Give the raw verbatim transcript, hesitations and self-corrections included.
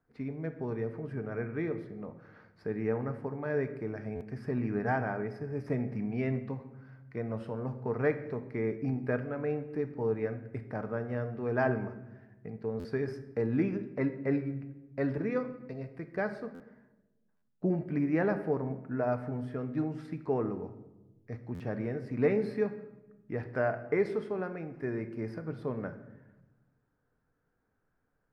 sí me podría funcionar el río, sino sería una forma de que la gente se liberara a veces de sentimientos que no son los correctos, que internamente podrían estar dañando el alma. Entonces, el, el, el, el río, en este caso, cumpliría la, form, la función de un psicólogo. Escucharía en silencio y hasta eso solamente de que esa persona